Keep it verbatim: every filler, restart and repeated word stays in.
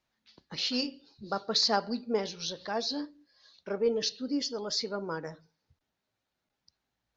Així, va passar vuit mesos a casa rebent estudis de la seva mare.